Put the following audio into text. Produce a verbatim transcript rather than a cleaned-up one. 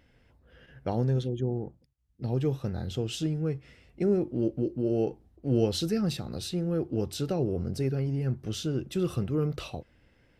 然后那个时候就，然后就很难受，是因为，因为我我我我是这样想的，是因为我知道我们这一段异地恋不是，就是很多人讨